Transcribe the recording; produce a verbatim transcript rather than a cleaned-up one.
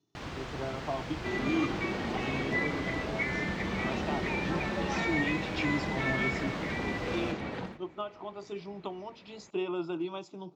Você vai falar pequenininho, mas tá, dificilmente times como esse. No final de contas, você junta um monte de estrelas ali, mas que não